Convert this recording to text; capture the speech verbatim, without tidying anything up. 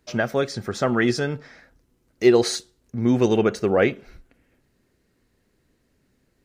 Netflix, and for some reason, it'll move a little bit to the right.